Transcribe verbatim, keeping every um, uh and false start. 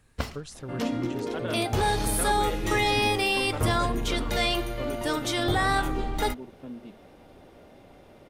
First there were changes to it. It looks so pretty, don't you think? Don't you love the